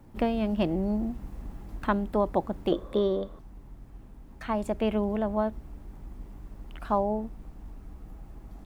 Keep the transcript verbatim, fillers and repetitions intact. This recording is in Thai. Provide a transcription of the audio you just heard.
ก็ยังเห็นทำตัวปกติดีใครจะไปรู้แล้วว่าเขา